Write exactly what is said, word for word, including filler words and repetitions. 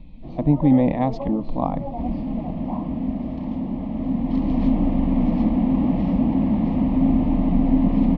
I think we may ask and reply.